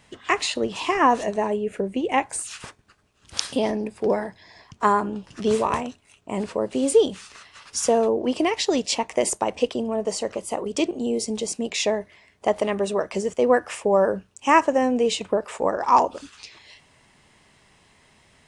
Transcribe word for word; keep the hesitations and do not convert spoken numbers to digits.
we actually have a value for Vx and for um, Vy and for Vz. So we can actually check this by picking one of the circuits that we didn't use and just make sure that the numbers work, because if they work for half of them, they should work for all of them.